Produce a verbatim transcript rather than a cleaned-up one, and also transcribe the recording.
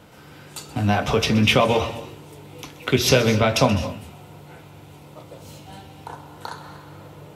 And that put him in trouble. Good serving by Tom.